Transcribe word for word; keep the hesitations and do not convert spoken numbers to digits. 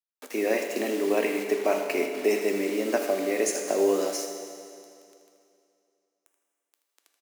Actividades tienen lugar en este parque, desde meriendas familiares hasta bodas.